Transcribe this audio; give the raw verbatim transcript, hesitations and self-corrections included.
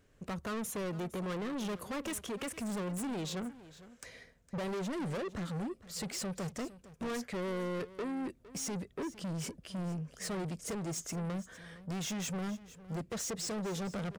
L'importance des témoignages, je crois. Qu'est-ce qu'ils qu'est-ce qu'ils vous ont dit, les gens? Ben, les gens, ils veulent parler, ceux qui sont atteints, parce que eux, c'est eux qui, qui sont les victimes des stigmas, des jugements, des perceptions des gens par rapport